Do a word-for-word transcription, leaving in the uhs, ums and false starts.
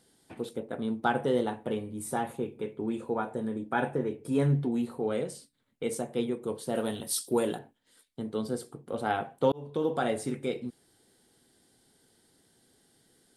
pues que también parte del aprendizaje que tu hijo va a tener y parte de quién tu hijo es, es aquello que observa en la escuela. Entonces, o sea, todo, todo para decir que